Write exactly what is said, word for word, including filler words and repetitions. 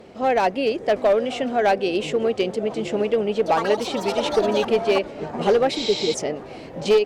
হওয়ার আগেই তার করোনেশন হওয়ার আগে এই সময়টা ইন্টারমিডিয়েট সময়টা উনি যে বাংলাদেশের ব্রিটিশ কমিউনিটিকে যে ভালোবাসা দেখিয়েছেন, যে